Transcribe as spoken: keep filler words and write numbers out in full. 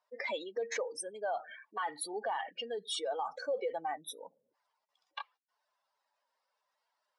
啃一个肘子，那个满足感真的绝了，特别的满足。